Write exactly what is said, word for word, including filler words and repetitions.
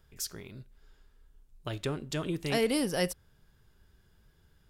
screen. Like, don't don't you think it is? It's